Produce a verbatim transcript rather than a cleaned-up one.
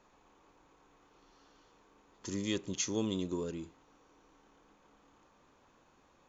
привет ничего мне не говори